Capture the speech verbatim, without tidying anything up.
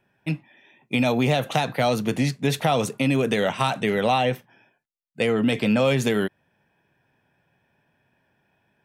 You know, we have clap crowds, but these, this crowd was into it. They were hot. They were live. They were making noise. They were